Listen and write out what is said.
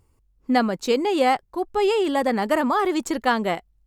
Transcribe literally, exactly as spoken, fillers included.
நம்ம சென்னைய குப்பையே இல்லாத நகரமா அறிவிச்சிருக்காங்க.